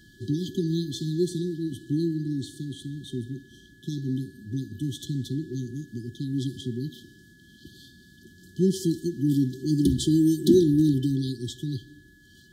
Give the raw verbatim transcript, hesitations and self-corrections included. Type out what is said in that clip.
Glass coming out sideways, so it's blue under these false lights, so what carbon black does tend to look like that, but the car is actually black. Beautiful upgraded leather interior, really, really do like this colour.